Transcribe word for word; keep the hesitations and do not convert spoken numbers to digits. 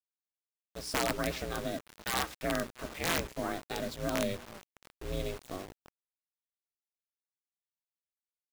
the celebration of it after preparing for it that is really meaningful.